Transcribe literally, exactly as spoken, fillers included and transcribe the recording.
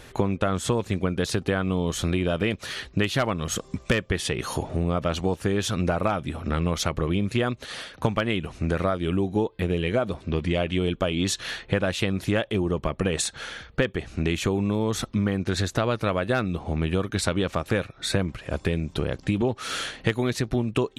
Con tan só cincuenta e sete anos de idade, deixábanos Pepe Seijo, unha das voces da radio na nosa provincia, compañeiro de Radio Lugo e delegado do diario El País e da axencia Europa Press. Pepe deixounos mentres estaba traballando o mellor que sabía facer, sempre atento e activo, e con ese punto